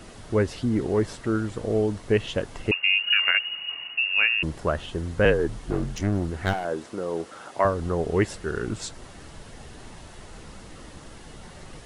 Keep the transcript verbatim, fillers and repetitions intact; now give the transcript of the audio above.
Was he Oyster's old fish that tasted flesh in bed? No, June has no, are no oysters.